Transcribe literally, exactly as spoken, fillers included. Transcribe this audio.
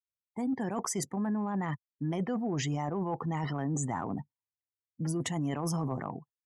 Tento rok si spomenula na medovú žiaru v oknách Lansdowne. Vzúčanie rozhovorov,